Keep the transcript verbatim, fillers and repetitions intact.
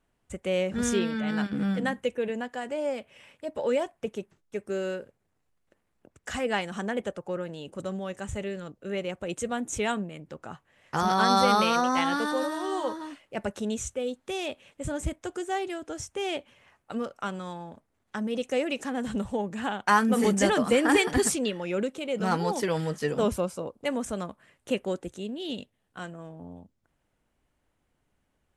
せてほしいみたいな、うんうん、ってなってくる中で、やっぱ親って結局海外の離れたところに子供を行かせるの上でやっぱり一番治安面とかその安全面みたいなところをやっぱ気にしていて、でその説得材料としてあの、あのアメリカよりカナダの方が、まあ、もちろん全然都市にもよるけれどもまあもちろんもちろんそうそうそう、でもその傾向的にあの